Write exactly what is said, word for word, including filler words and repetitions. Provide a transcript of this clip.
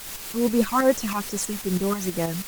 It will be hard to have to sleep indoors again.